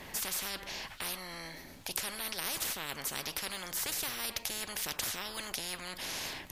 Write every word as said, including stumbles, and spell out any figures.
Deshalb ein, die können ein Leitfaden sein, die können uns Sicherheit geben, Vertrauen geben,